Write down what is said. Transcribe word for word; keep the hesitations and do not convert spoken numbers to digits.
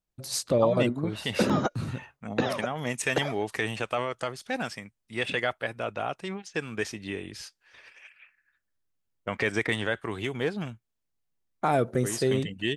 Finalmente, históricos. não, finalmente se animou, porque a gente já tava, tava esperando, assim, ia chegar perto da data e você não decidia isso. Então quer dizer que a gente vai pro Rio mesmo? Ah, eu Foi isso que eu pensei, entendi?